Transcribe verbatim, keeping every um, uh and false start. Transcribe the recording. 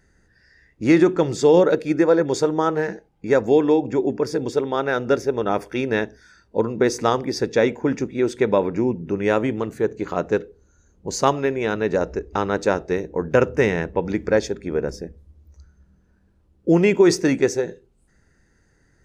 یہ جو کمزور عقیدے والے مسلمان ہیں یا وہ لوگ جو اوپر سے مسلمان ہیں اندر سے منافقین ہیں اور ان پہ اسلام کی سچائی کھل چکی ہے، اس کے باوجود دنیاوی منفعت کی خاطر وہ سامنے نہیں آنے جاتے آنا چاہتے اور ڈرتے ہیں پبلک پریشر کی وجہ سے، انہی کو اس طریقے سے